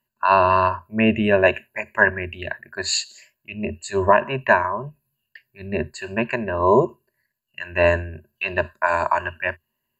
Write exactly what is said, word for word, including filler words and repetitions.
uh, media like paper media, because you need to write it down, you need to make a note, and then in the uh, on the paper